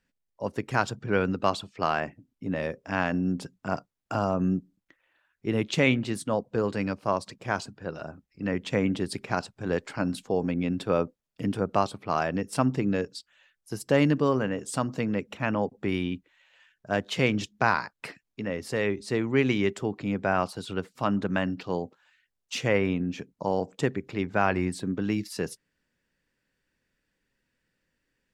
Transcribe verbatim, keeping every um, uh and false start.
of the caterpillar and the butterfly, you know, and uh, um, you know, change is not building a faster caterpillar. You know, change is a caterpillar transforming into a into a butterfly, and it's something that's sustainable, and it's something that cannot be uh, changed back. You know, so so really, you're talking about a sort of fundamental change of typically values and belief systems.